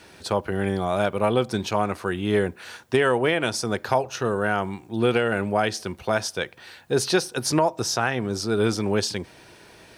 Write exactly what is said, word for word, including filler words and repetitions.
topic or anything like that, but I lived in China for a year, and their awareness and the culture around litter and waste and plastic, it's just, it's not the same as it is in Western.